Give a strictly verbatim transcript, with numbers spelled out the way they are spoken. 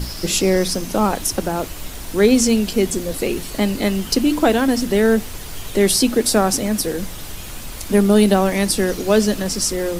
to share some thoughts about raising kids in the faith. And and to be quite honest, their their secret sauce answer, their million dollar answer wasn't necessarily